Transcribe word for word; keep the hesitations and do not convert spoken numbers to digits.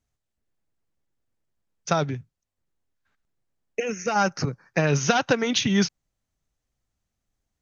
sabe? Exato. É exatamente isso.